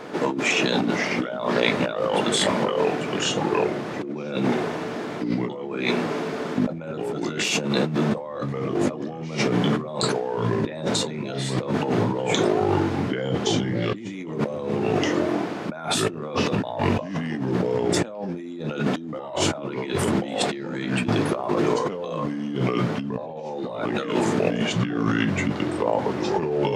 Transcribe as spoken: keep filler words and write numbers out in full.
ocean drowning out to smell the wind blowing, a metaphysician in the dark, a woman drunk, dancing a stumble Didi Ramone, master of the Mamba. Tell me in a doo-wop how to get from East Erie to the Commodore Club. All I know from East Erie to the Commodore Club.